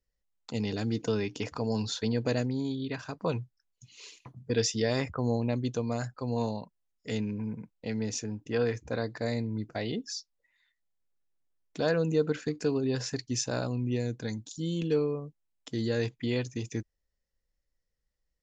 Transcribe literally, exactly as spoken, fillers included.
en el ámbito de que es como un sueño para mí ir a Japón. Pero si ya es como un ámbito más como en, en el sentido de estar acá en mi país, claro, un día perfecto podría ser quizá un día tranquilo, que ya despierte y esté